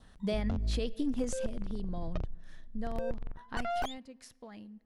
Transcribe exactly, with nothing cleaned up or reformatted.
Then, shaking his head, he moaned, "No, I can't explain.